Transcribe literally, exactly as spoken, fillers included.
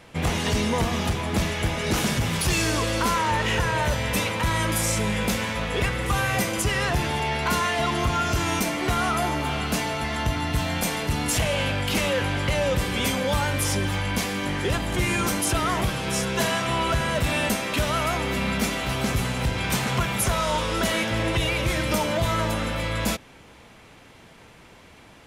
anymore. Do I have the answer? If I did, I wouldn't know. Take it if you want it. If you don't, then let it go. But don't make me the one.